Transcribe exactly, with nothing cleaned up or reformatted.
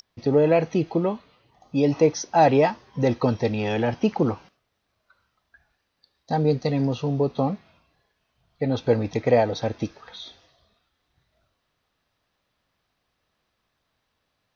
el título del artículo y el text area del contenido del artículo. También tenemos un botón que nos permite crear los artículos.